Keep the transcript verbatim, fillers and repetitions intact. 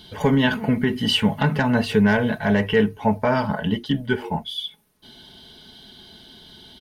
Première compétition internationale à laquelle prend part l'équipe de France.